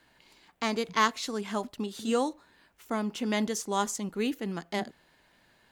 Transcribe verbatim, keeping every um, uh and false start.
And it actually helped me heal from tremendous loss and grief in my uh,